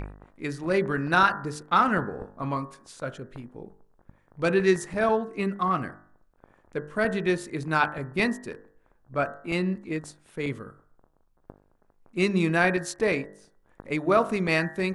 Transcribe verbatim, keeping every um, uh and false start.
is labor not dishonorable amongst such a people, but it is held in honor. The prejudice is not against it, but in its favor. In the United States, a wealthy man thinks